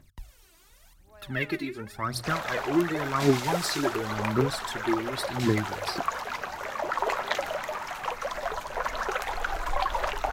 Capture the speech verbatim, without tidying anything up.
To make it even faster, I only allow one syllable numbers to be used in labels.